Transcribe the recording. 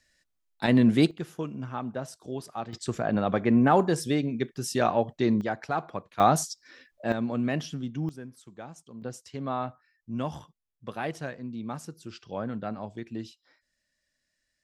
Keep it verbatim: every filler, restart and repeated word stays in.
einen Weg gefunden haben, das großartig zu verändern. Aber genau deswegen gibt es ja auch den Ja klar Podcast ähm, und Menschen wie du sind zu Gast, um das Thema noch breiter in die Masse zu streuen und dann auch wirklich